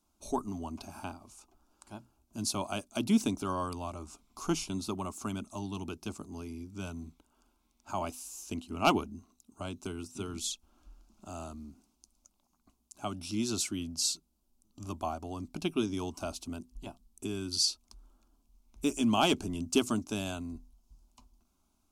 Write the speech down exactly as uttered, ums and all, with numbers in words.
important one to have. Okay. And so I, I do think there are a lot of Christians that want to frame it a little bit differently than how I think you and I would, right? There's there's um, how Jesus reads the Bible, and particularly the Old Testament, yeah. is, in my opinion, different than